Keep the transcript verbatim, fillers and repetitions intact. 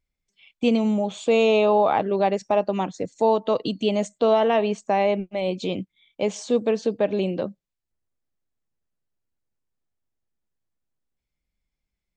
Tiene un museo, hay lugares para tomarse foto y tienes toda la vista de Medellín. Es súper, súper lindo.